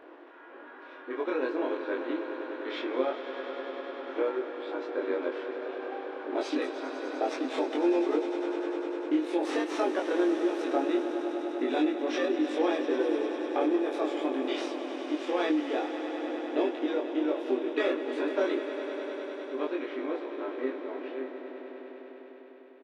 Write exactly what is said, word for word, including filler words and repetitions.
Mais pour quelle raison, à votre avis, les Chinois veulent s'installer en Afrique? En silence. Parce qu'ils sont trop nombreux. Ils sont sept cent quatre-vingts millions cette année, et l'année prochaine, ils seront euh, en mille neuf cent soixante-dix, ils seront un milliard. Donc il leur, il leur faut de terre pour s'installer. Vous pensez que les Chinois sont un réel danger